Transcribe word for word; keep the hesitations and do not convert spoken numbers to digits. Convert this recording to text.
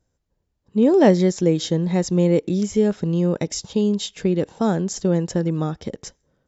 new legislation has made it easier for new exchange traded funds to enter the market